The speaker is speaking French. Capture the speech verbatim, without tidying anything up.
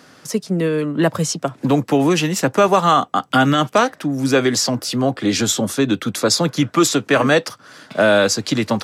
c'est qu'ils ne l'apprécient pas. Donc pour vous, Eugénie, ça peut avoir un, un impact, ou vous avez le sentiment que les jeux sont faits de toute façon et qu'il peut se permettre euh, ce qu'il est en train